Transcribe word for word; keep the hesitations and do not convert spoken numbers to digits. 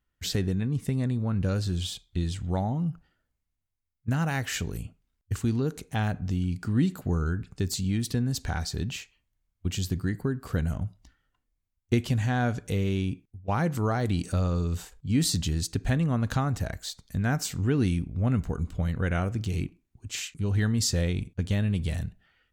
say that anything anyone does is, is wrong? Not actually. If we look at the Greek word that's used in this passage, which is the Greek word krino, it can have a wide variety of usages depending on the context. And that's really one important point right out of the gate, which you'll hear me say again and again.